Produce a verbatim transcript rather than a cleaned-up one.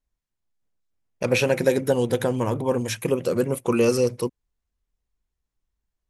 يا باشا انا كده جدا، وده كان من اكبر المشاكل اللي بتقابلني في كليه زي الطب.